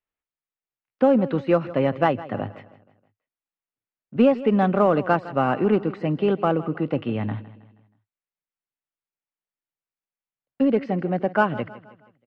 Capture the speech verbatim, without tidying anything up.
Toimitusjohtajat väittävät. Viestinnän rooli kasvaa yrityksen kilpailukykytekijänä. yhdeksänkymmentäkahdeksan